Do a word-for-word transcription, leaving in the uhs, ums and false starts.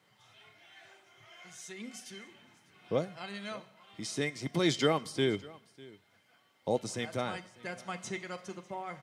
He sings too? What? How do you know? He sings. He plays drums too. All at the same that's time. My, that's my ticket up to the bar.